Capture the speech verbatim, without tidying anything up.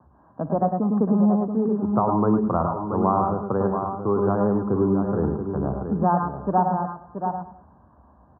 Era assim um bocadinho o tal meio prato de salada para essa pessoa já é um bocadinho diferente, se calhar. Exato, será, será.